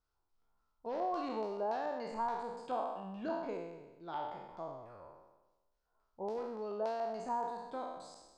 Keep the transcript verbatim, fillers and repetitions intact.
All you will learn is how to stop looking like a conure. All you will learn is how to stop